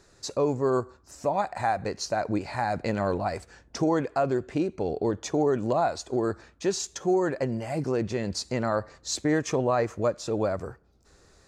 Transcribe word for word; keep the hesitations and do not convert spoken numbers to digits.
over thought habits that we have in our life toward other people or toward lust or just toward a negligence in our spiritual life whatsoever.